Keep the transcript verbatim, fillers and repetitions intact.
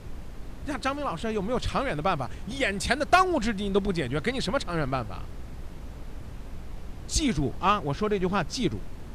那张明老师有没有长远的办法？眼前的当务之急你都不解决，给你什么长远办法？记住啊，我说这句话，记住。